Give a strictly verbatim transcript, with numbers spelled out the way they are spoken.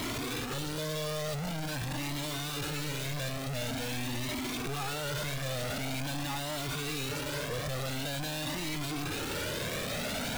اللهم اهدنا فيمن هديت وعافنا فيمن عافيت وتولنا فيمن